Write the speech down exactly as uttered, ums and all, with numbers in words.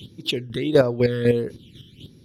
get your data where